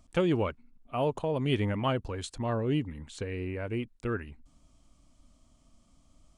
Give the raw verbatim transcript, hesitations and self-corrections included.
Tell you what, I'll call a meeting at my place tomorrow evening, say at eight thirty.